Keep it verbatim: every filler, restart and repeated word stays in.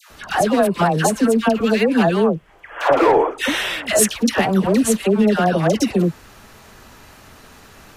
Also beim lassen wir uns mal drüber reden. Hallo. Hallo. Es gibt einen Grund, weswegen wir gerade heute telefonieren.